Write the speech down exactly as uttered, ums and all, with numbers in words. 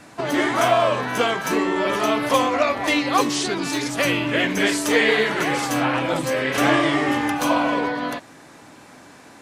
The ruler of the oceans is he. In mysterious fathom they